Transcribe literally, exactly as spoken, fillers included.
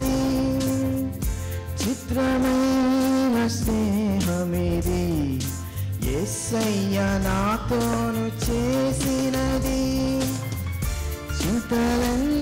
చిత్రమైన స్నేహమిది యేసయ్య నాతోను చేసినది చింతలన్నీ